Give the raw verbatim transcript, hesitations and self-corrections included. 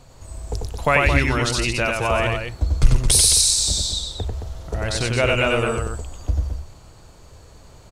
Quite, Quite humorous to eat that fly. Alright, so we've got another